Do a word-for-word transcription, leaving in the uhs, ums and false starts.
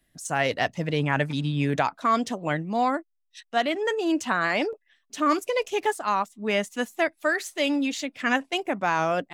site at pivoting out of e d u dot com to learn more. But in the meantime, Tom's going to kick us off with the thir- first thing you should kind of think about